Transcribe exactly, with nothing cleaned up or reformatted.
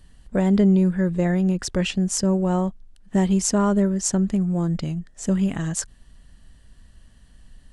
Brandon knew her varying expressions so well that he saw there was something wanting, so he asked,